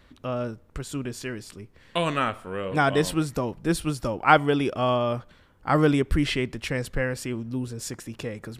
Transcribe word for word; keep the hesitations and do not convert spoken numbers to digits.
uh pursue this seriously. Oh nah, for real. Nah, um, this was dope. This was dope. I really uh I really appreciate the transparency of losing sixty K because